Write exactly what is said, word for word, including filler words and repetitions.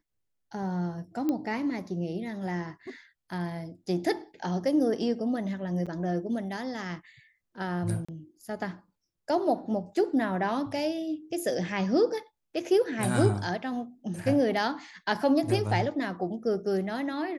Ờ, có một cái mà chị nghĩ rằng là à, chị thích ở cái người yêu của mình hoặc là người bạn đời của mình, đó là à, Dạ. sao ta, có một một chút nào đó cái cái sự hài hước á, cái khiếu hài hước À, ở trong cái dạ, người đó. À, không nhất dạ thiết phải vâng. lúc nào cũng cười cười nói nói